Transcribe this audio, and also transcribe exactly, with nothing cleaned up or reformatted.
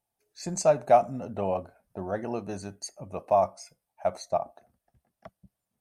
Since I've gotten a dog, the regular visits of the fox have stopped.